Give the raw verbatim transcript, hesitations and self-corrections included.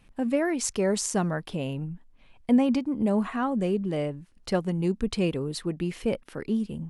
A very scarce summer came, and they didn't know how they'd live till the new potatoes would be fit for eating.